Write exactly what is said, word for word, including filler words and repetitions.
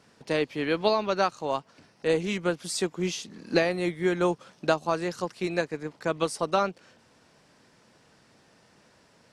تای پێ بەڵام بەداخەوە هیچ بەرپرسێک و هیچ لایەنێک گوێ لەو داخوازەی خەڵکی نەکرد کە بە سەدان